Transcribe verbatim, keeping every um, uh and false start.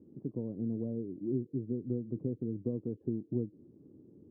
typical in a way is, is the, the, the case of those brokers who would